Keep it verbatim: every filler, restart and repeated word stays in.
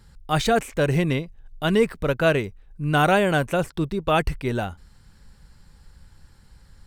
अशाच तऱ्हेने अनेक प्रकारे नारायणाचा स्तुतिपाठ केला.